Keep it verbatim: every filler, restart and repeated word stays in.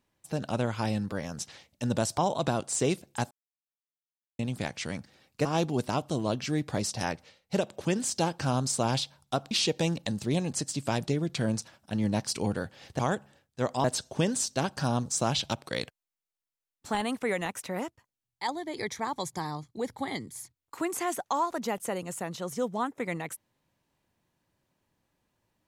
than other high-end brands. And the best all about safe, ethical manufacturing. Get a vibe without the luxury price tag. Hit up quince.com slash up shipping and three sixty-five day returns on your next order. The heart, they're all, that's quince.com slash upgrade. Planning for your next trip? Elevate your travel style with Quince. Quince has all the jet-setting essentials you'll want for your next